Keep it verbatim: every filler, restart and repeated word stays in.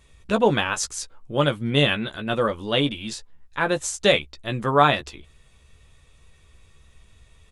Double masks, one of men, another of ladies, addeth state and variety.